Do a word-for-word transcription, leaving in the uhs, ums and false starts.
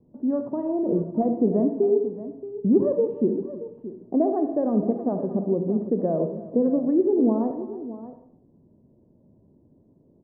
Your claim is Ted Kaczynski? You have issues. And as I said on TikTok a couple of weeks ago, there's a reason why